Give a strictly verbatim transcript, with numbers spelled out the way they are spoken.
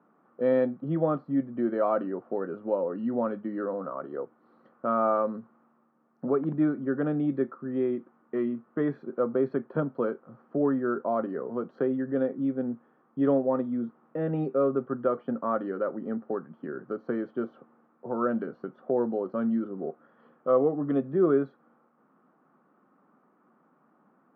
and he wants you to do the audio for it as well, or you want to do your own audio. Um, what you do, you're going to need to create a, base, a basic template for your audio. Let's say you're going to even, you don't want to use any of the production audio that we imported here. Let's say it's just horrendous, it's horrible, it's unusable. Uh, what we're going to do is,